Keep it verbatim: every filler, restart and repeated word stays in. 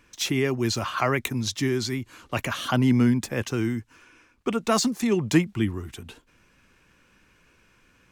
Chair wears a Hurricanes jersey like a honeymoon tattoo, but it doesn't feel deeply rooted.